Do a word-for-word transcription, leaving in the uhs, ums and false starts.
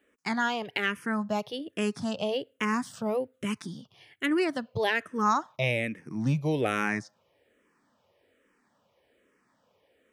And I am Afro Becky, aka Afro Becky. And we are the Black Law and Legal Lies